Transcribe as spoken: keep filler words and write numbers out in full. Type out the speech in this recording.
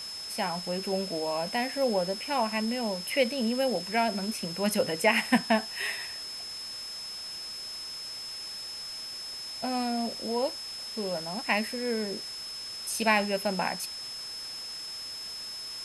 想回中国，但是我的票还没有确定，因为我不知道能请多久的假。嗯，我可能还是七八月份吧，